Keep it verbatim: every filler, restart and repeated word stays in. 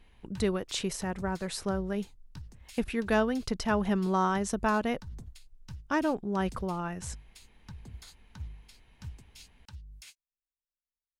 do it," she said rather slowly. "If you're going to tell him lies about it, I don't like lies."